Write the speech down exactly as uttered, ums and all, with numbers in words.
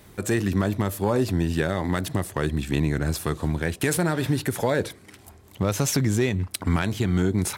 Tatsächlich, manchmal freue ich mich, ja, und manchmal freue ich mich weniger, da hast du vollkommen recht. Gestern habe ich mich gefreut. Was hast du gesehen? Manche mögen es